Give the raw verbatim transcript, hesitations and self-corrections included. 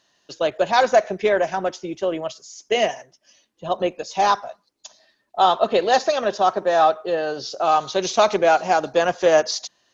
like, but how does that compare to how much the utility wants to spend to help make this happen? Um, okay, last thing I'm going to talk about is, um, so I just talked about how the benefits